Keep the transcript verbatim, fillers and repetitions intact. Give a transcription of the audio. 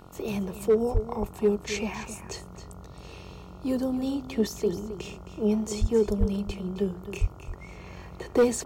and the floor of your chest. You don't need to think, and you don't need to look. Today's